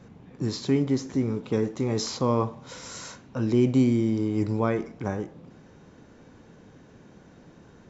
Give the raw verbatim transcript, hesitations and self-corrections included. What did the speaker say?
the strangest thing okay I think I saw a lady in white like